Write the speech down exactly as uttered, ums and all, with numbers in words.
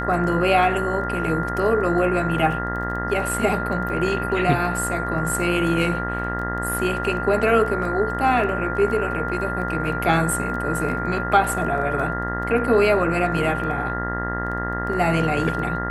cuando ve algo que le gustó, lo vuelve a mirar, ya sea con películas, sea con series. Si es que encuentro algo que me gusta, lo repito y lo repito hasta que me canse. Entonces me pasa, la verdad. Creo que voy a volver a mirar la, la de la isla.